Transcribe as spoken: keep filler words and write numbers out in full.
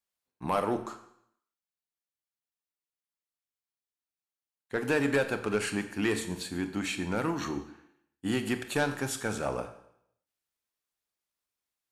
Марук. Когда ребята подошли к лестнице, ведущей наружу, египтянка сказала: